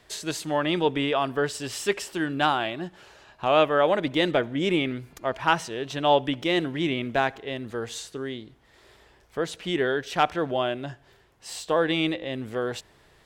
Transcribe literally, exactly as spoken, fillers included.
This morning will be on verses six through nine. However, I want to begin by reading our passage, and I'll begin reading back in verse three. First Peter chapter one, starting in verse